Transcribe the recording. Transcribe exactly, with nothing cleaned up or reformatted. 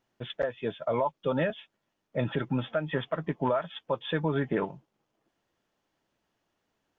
espècies al·lòctones, en circumstàncies particulars pot ser positiu.